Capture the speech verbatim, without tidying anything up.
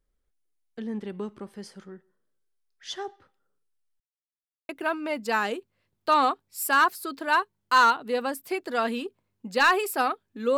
îl întrebă profesorul. Shop! कार्यक्रम में जाय तऽ साफ सुथरा आ व्यवस्थित रही जाहि सँ लोक